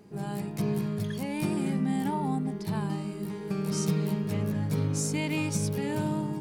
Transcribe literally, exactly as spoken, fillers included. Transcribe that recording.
Like pavement on the tires in the city spill.